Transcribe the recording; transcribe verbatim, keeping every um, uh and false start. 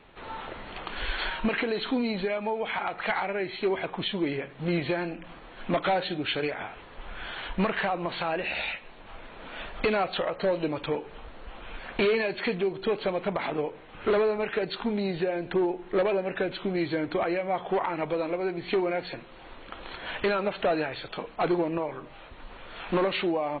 marka la isku miisaamo waxa aad ka cararaysiyo waxa ku sugaya miisaan maqaasidu shariica marka masaalix inaad socoto dhimato iyo inaad iska joogto samata baxdo labada markaad isku miisaanto labada markaad isku miisaanto ayaama ku caana badan labada mid si wanaagsan inaad naftaada haysato adigoo nool noloshu waa